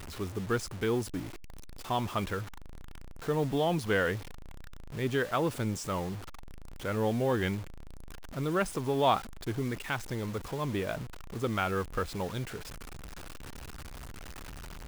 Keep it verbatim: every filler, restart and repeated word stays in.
This was the Brisk Bilsby, Tom Hunter, Colonel Blomsberry, Major Elphinstone, General Morgan, and the rest of the lot to whom the casting of the Columbiad was a matter of personal interest.